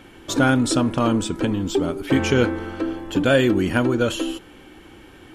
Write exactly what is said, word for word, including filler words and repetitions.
Stand sometimes opinions about the future. Today we have with us